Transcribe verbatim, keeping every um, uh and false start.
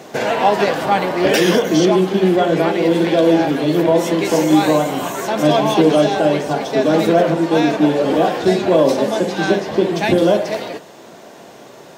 Hold it in front of you. Losing kicking runners aren't going to go easy. There's a Walton from New Brighton, making sure they stay in touch. The those are eight hundred metres here, about two twelve, sixty-six seconds to left.